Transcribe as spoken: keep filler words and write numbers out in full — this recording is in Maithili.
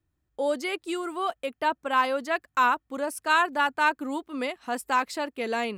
ओजे क्यूर्वो एकटा प्रायोजक आ पुरस्कार दाताक रूपमे हस्ताक्षर कयलनि।